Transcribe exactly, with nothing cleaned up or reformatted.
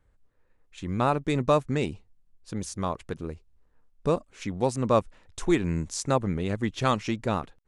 "She might have been above me," said Missus March bitterly, "but she wasn't above tweeting and snubbing me every chance she got.